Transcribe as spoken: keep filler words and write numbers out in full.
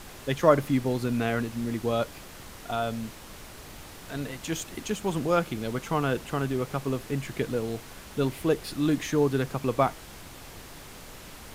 They tried a few balls in there and it didn't really work, um, and it just it just wasn't working. They were trying to trying to do a couple of intricate little little flicks. Luke Shaw did a couple of back